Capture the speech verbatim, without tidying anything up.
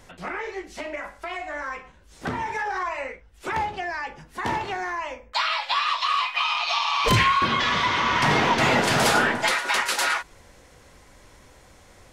Bringen Sie mir Fegelein! Fegelein! Fegelein! Fegelein!